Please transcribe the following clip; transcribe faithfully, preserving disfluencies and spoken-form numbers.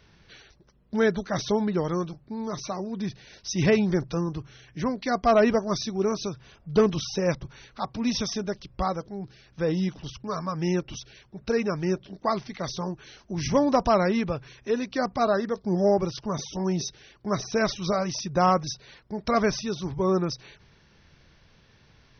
com a educação melhorando, com a saúde se reinventando, João que é a Paraíba com a segurança dando certo, a polícia sendo equipada com veículos, com armamentos, com treinamento, com qualificação. O João da Paraíba, ele que é a Paraíba com obras, com ações, com acessos às cidades, com travessias urbanas,